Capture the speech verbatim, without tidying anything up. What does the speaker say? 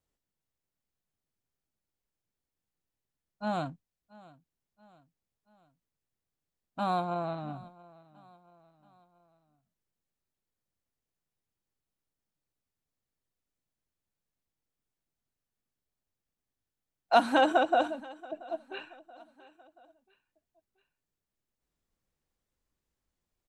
うん。うん。ああ。あははは